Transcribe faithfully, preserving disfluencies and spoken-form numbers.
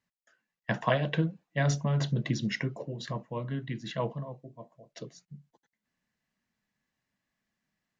Er feierte erstmals mit diesem Stück große Erfolge, die sich auch in Europa fortsetzten.